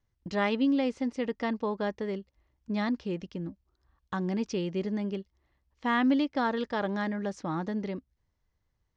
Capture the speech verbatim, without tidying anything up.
Driving licence എടുക്കാൻ പോകാത്തതിൽ ഞാൻ ഖേദിക്കുന്നു. അങ്ങനെ ചെയ്തിരുന്നെങ്കിൽ ഫാമിലി കാറിൽ കറങ്ങാനുള്ള സ്വാതന്ത്ര്യം